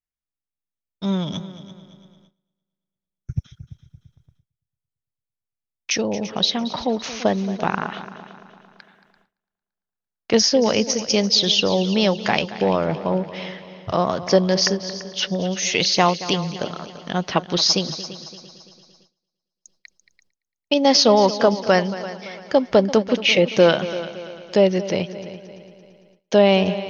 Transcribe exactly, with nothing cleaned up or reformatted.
嗯，就好像扣分吧。可是我一直坚持说没有改过，然后呃，真的是从学校定的，然后他不信，因为那时候我根本根本都不觉得，对对对对。